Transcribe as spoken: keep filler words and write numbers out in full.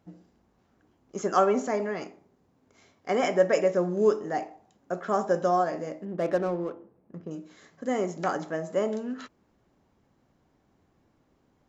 It's an orange sign, right? And then at the back there's a wood like across the door like that, diagonal wood. Okay, so that is not a difference. Then